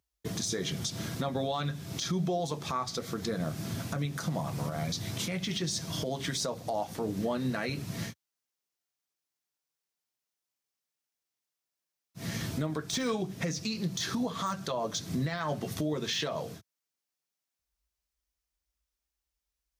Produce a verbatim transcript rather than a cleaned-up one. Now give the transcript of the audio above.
decisions. Number one, two bowls of pasta for dinner. I mean, come on, Mraz. Can't you just hold yourself off for one night? Number two, has eaten two hot dogs now before the show.